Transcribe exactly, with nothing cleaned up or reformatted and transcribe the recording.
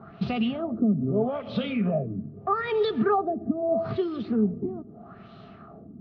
Said you could. Well, what's he then? I'm the brother called Susan.